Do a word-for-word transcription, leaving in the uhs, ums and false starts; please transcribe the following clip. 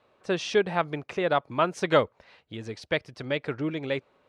should have been cleared up months ago. He is expected to make a ruling late